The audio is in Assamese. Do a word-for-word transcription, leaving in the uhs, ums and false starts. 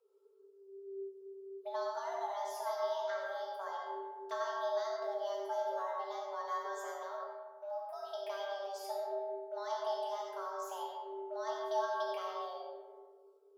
লগৰ ল'ৰা-ছোৱালীয়ে আহিয়ে কয়, তই ইমান ধুনীয়াকৈ ঘৰবিলাক বনাব জান, মোকো শিকাই দিবিচোন। মই তেতিয়া কওঁ যে, মই কিয় শিকাই দিম?